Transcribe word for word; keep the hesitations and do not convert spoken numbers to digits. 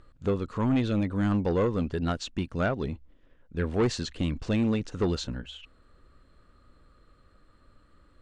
Though the cronies on the ground below them did not speak loudly, their voices came plainly to the listeners.